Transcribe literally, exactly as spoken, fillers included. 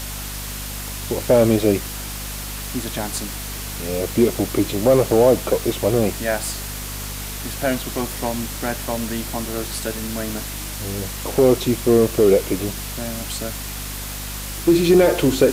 What firm is he? He's a Jansen. Yeah, beautiful pigeon. Wonderful eyed cock, this one, isn't he? Yes. His parents were both from bred from the Ponderosa stud in Weymouth. Yeah. Quality through and through, that pigeon. Very much so. This is your natural sex.